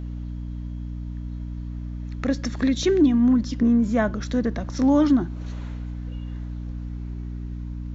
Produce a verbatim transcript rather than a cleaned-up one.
Просто включи мне мультик ниндзяго, что это так сложно?